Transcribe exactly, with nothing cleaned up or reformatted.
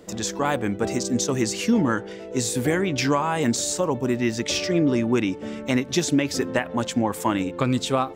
to describe him, but his, and so his humor is very dry and subtle, but it is extremely witty, and it just makes it that much more funny. こんにちは。